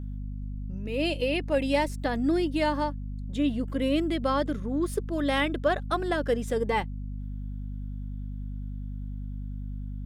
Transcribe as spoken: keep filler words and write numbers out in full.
में एह् पढ़ियै सटन्न होई गेआ हा जे यूक्रेन दे बाद रूस पोलैंड पर हमला करी सकदा ऐ।